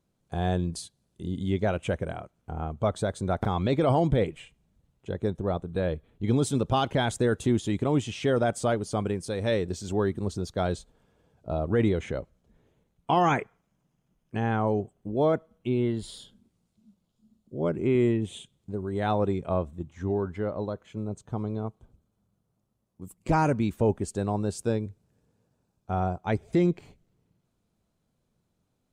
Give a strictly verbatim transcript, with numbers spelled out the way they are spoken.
and you got to check it out. Uh, buck sexton dot com. Make it a homepage. Check in throughout the day. You can listen to the podcast there, too, so you can always just share that site with somebody and say, hey, this is where you can listen to this guy's uh, radio show. All right. Now, what is what is the reality of the Georgia election that's coming up? We've got to be focused in on this thing. Uh, I think